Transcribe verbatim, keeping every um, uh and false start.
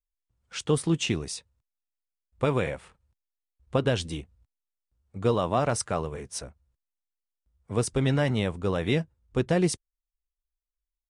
Что случилось? ПВФ. Подожди. Голова раскалывается. Воспоминания в голове пытались